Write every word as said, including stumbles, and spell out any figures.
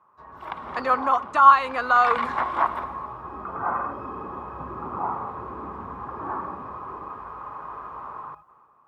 And you're not dying alone.